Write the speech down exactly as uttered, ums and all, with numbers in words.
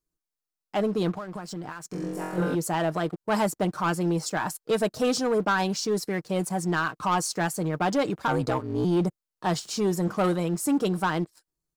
I think the important question to ask is exactly what you said of like, what has been causing me stress? If occasionally buying shoes for your kids has not caused stress in your budget, you probably don't need a shoes and clothing sinking fund.